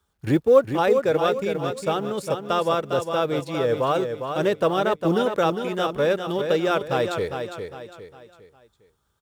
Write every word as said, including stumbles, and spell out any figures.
Report file કરવાથી નુકસાનનો સત્તાવાર દસ્તાવેજી અહેવાલ અને તમારા પુનઃપ્રાપ્તિના પ્રયત્નો તૈયાર થાય છે.